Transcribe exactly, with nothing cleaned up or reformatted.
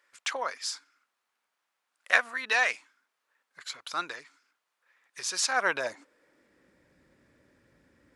of toys. Every day, except Sunday, is a Saturday.